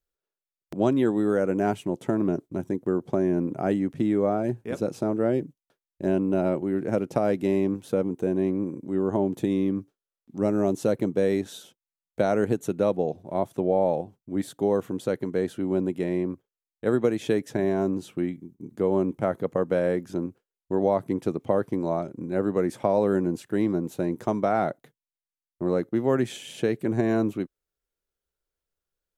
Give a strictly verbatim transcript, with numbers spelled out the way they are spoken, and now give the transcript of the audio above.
One year we were at a national tournament, and I think we were playing I U P U I. Yep. Does that sound right? And uh, we were, had a tie game, seventh inning. We were home team, runner on second base. Batter hits a double off the wall. We score from second base. We win the game. Everybody shakes hands. We go and pack up our bags, and we're walking to the parking lot, and everybody's hollering and screaming, saying, "Come back." And we're like, we've already shaken hands. We've